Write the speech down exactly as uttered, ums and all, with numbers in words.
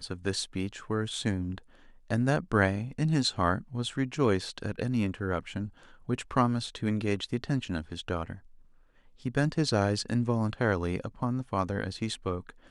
of this speech were assumed, and that Bray, in his heart, was rejoiced at any interruption which promised to engage the attention of his daughter. He bent his eyes involuntarily upon the father as he spoke,